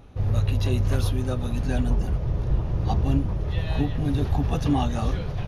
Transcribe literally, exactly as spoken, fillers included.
बाकीच्या इतर सुविधा बघितल्यानंतर आपण खूप म्हणजे खूपच मागे आहोत.